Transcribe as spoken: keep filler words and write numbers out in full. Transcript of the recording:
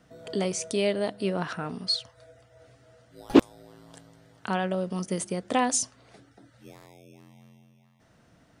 la izquierda y bajamos. Ahora lo vemos desde atrás.